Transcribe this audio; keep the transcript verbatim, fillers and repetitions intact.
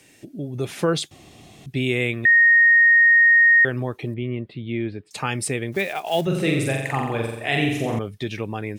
The first being and more convenient to use, it's time saving, all the things that come with any form of digital money.